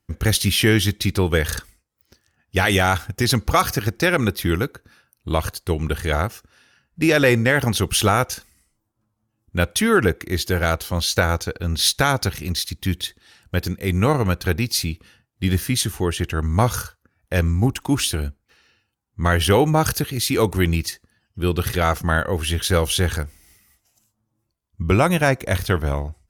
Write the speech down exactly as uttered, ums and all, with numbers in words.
een prestigieuze titel weg. Ja, ja, het is een prachtige term natuurlijk, lacht Tom de Graaf, die alleen nergens op slaat. Natuurlijk is de Raad van State een statig instituut met een enorme traditie die de vicevoorzitter mag en moet koesteren. Maar zo machtig is hij ook weer niet, wil de Graaf maar over zichzelf zeggen. Belangrijk echter wel.